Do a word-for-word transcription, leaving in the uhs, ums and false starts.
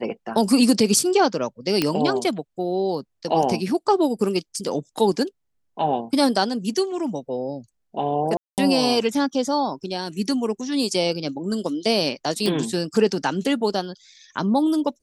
되겠다. 어, 그, 이거 되게 신기하더라고. 내가 영양제 어, 먹고 막 되게 어, 효과 보고 그런 게 진짜 없거든? 어, 그냥 나는 믿음으로 먹어. 그러니까 어, 나중에를 생각해서 그냥 믿음으로 꾸준히 이제 그냥 먹는 건데, 나중에 응, 무슨, 그래도 남들보다는 안 먹는 것